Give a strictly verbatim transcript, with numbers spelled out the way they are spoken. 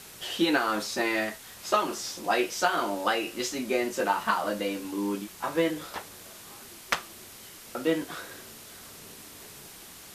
you know what I'm saying, something slight, something light, just to get into the holiday mood. I've been, I've been,